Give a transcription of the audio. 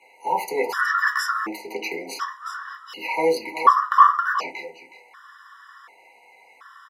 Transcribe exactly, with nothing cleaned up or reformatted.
After it into the tunes, he has become magic.